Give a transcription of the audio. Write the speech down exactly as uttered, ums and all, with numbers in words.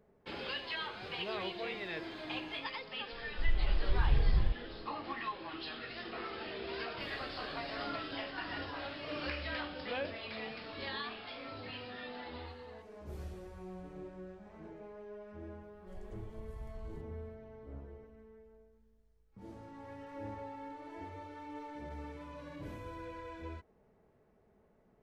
Good job, Baker. No, pointing it. Exit space cruiser to the right. Good job, Baker. Yeah.